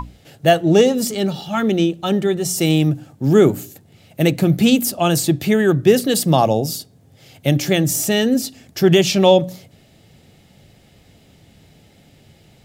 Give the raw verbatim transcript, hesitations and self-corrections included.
that lives in harmony under the same roof. And it competes on a superior business models and transcends traditional